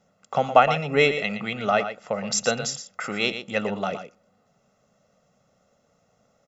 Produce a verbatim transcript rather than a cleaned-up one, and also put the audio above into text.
Combining red and green light, for instance, create yellow light.